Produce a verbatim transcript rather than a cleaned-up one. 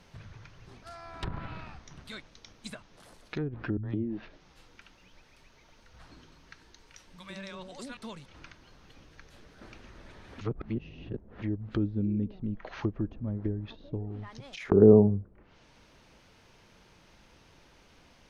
Good grief. Holy shit, your bosom makes me quiver to my very soul. It's true.